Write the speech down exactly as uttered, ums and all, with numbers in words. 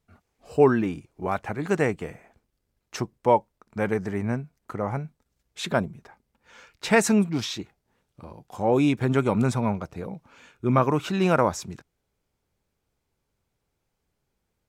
홀리 와타를 그대에게 축복 내려드리는 그러한 시간입니다. 최승주 씨, 어, 거의 뵌 적이 없는 성함 같아요. 음악으로 힐링하러 왔습니다.